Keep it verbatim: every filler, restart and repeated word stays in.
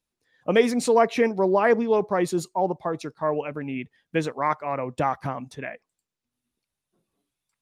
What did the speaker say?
Amazing selection, reliably low prices, all the parts your car will ever need. Visit rock auto dot com today.